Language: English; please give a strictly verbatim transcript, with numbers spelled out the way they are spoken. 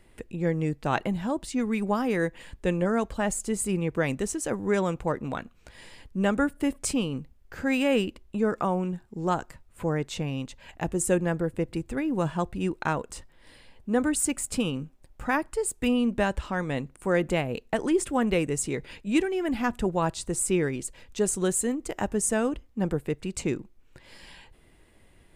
your new thought and helps you rewire the neuroplasticity in your brain. This is a real important one. Number fifteen, create your own luck for a change. Episode number fifty-three will help you out. Number sixteen, practice being Beth Harmon for a day, at least one day this year. You don't even have to watch the series. Just listen to episode number fifty-two.